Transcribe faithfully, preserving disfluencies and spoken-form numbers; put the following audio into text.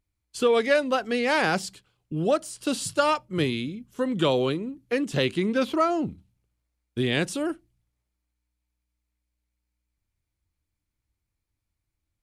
So again, let me ask, what's to stop me from going and taking the throne? The answer?